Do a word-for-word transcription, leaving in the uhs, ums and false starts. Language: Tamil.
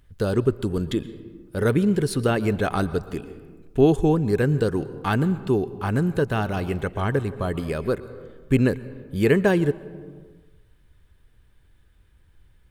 அறுபத்து ஒன்றில் ரவீந்திர சுதா என்ற ஆல்பத்தில் போஹோ நிரந்தரோ அனந்தோ அனந்ததாரா என்ற பாடலை பாடிய அவர் பின்னர் இரண்டாயிரத்து